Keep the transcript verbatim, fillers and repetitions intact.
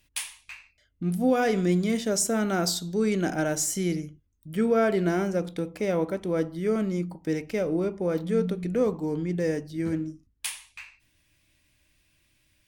Mvua imenyesha sana asubuhi na alasiri. Jua linaanza kutokea wakati wa jioni kupelekea uwepo wa joto kidogo mida ya jioni.